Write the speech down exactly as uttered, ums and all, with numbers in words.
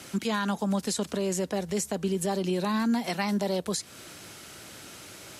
Un piano con molte sorprese per destabilizzare l'Iran e rendere possibile